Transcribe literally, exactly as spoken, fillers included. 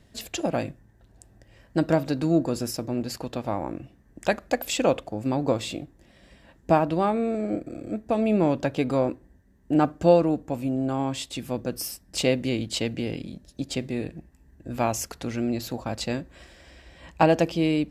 wczoraj. Naprawdę długo ze sobą dyskutowałam. Tak, tak w środku, w Małgosi. Padłam pomimo takiego naporu powinności wobec ciebie i ciebie i, i ciebie, was, którzy mnie słuchacie, ale takiej